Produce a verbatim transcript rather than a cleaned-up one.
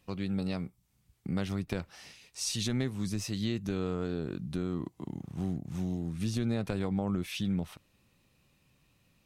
aujourd'hui de manière majoritaire. Si jamais vous essayez de, de vous, vous visionner intérieurement le film, enfin,